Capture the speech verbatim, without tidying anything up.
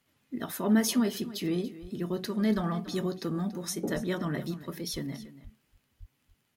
Leur formation effectuée, ils retournaient dans l'Empire ottoman pour s'établir dans la vie professionnelle.